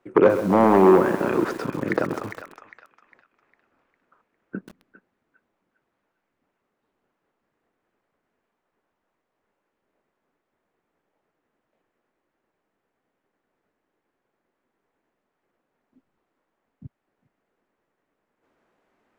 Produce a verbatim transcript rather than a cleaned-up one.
Pero es muy bueno, me gustó, me encantó.